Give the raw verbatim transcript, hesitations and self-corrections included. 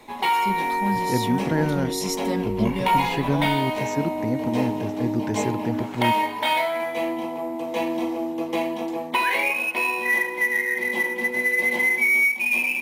É bem transição pra. contra o sistema O bom é que quando chega ideológico. no terceiro tempo, né? Daí do terceiro tempo pro.